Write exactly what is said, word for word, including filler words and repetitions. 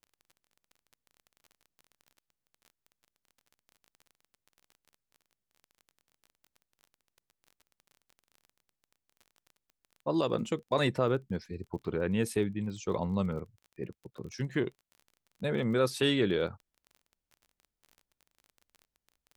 Vallahi ben çok bana hitap etmiyor Harry Potter ya. Niye sevdiğinizi çok anlamıyorum Harry Potter'ı. Çünkü ne bileyim biraz şey geliyor.